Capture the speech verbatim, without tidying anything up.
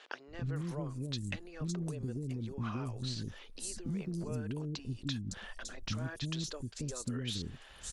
I never wronged any of the women in your house, either in word or deed, and I tried to stop the others.